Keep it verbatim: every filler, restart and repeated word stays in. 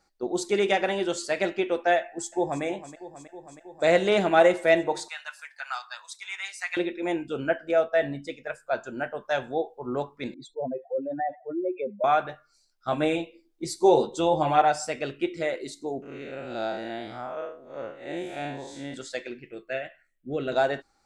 तो उसके लिए क्या करेंगे, जो साइकिल किट होता है उसको हमें हमको हमको हमको पहले हमारे फैन बॉक्स के अंदर फिट करना होता है। उसके लिए देखिए साइकिल किट में जो नट दिया होता है, नीचे की तरफ का जो नट होता है वो और लॉक पिन, इसको हमें खोल लेना है। खोलने के बाद हमें इसको जो हमारा साइकिल किट है इसको जो साइकिल किट होता है वो लगा देते